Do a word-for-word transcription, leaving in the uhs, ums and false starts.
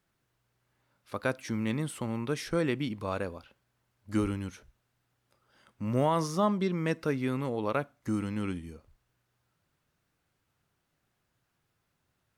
Fakat cümlenin sonunda şöyle bir ibare var. Görünür. Muazzam bir meta yığını olarak görünür diyor.